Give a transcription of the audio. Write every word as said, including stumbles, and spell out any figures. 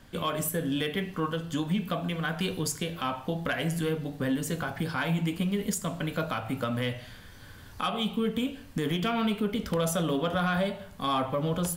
और इससे related product जो भी कंपनी बनाती है उसके आपको प्राइस जो है बुक वैल्यू से काफ़ी हाई ही दिखेंगे, इस कंपनी का काफ़ी कम है। अब इक्विटी, रिटर्न ऑन इक्विटी थोड़ा सा लोअर रहा है और प्रमोटर्स